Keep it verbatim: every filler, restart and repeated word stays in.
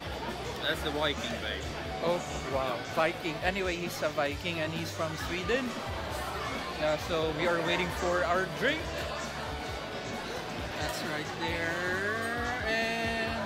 That's the Viking babe. Oh wow, Viking. Anyway, he's a Viking and he's from Sweden. Yeah, so we are waiting for our drink. That's right there. And